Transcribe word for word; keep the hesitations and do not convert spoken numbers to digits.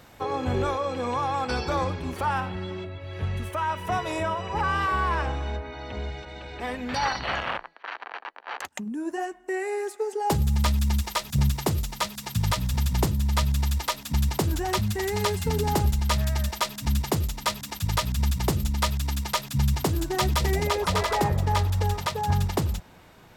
I wanna know, don't wanna go too far, too far from your heart. And I, I knew that this was love. Knew that this was love. Knew that this was love, love, love, love.